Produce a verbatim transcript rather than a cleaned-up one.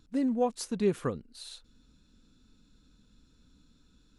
Then what's the difference?